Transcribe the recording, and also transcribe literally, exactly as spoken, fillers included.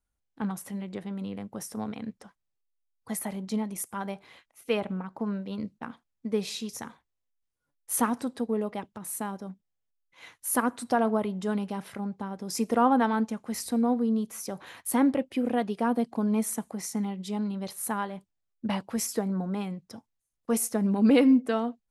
la nostra energia femminile in questo momento. Questa regina di spade ferma, convinta, decisa. Sa tutto quello che ha passato, sa tutta la guarigione che ha affrontato, si trova davanti a questo nuovo inizio, sempre più radicata e connessa a questa energia universale. Beh, questo è il momento. Questo è il momento